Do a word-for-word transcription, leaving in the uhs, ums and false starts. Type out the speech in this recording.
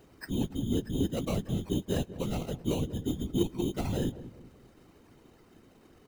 Die, die, die Mitarbeiter sind selbst von der Leute, die sich hier unterhalten.